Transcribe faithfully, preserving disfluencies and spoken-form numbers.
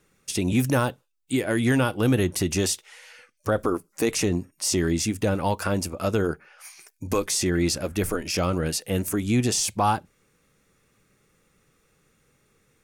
You've not, or you're not limited to just prepper fiction series. You've done all kinds of other book series of different genres. And for you to spot